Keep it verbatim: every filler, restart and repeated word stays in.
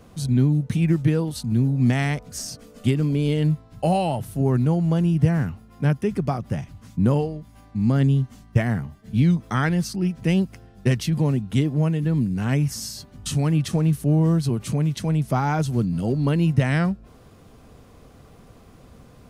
new Peterbilts, new Macs, get them in, all for no money down. Now think about that. No money down. You honestly think that you're going to get one of them nice twenty twenty-fours or twenty twenty-fives with no money down?